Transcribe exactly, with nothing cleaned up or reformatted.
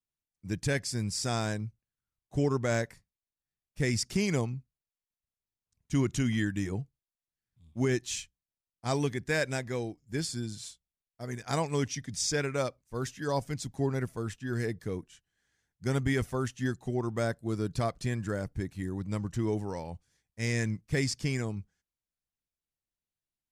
the Texans sign quarterback Case Keenum to a two-year deal, which I look at that and I go, this is, I mean, I don't know that you could set it up. First-year offensive coordinator, first-year head coach. Going to be a first-year quarterback with a top ten draft pick here with number two overall. And Case Keenum